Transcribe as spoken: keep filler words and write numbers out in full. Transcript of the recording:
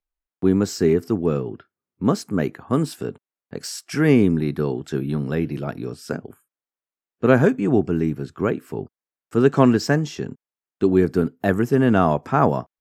We must save the world, must make Hunsford extremely dull to a young lady like yourself. But I hope you will believe us grateful for the condescension that we have done everything in our power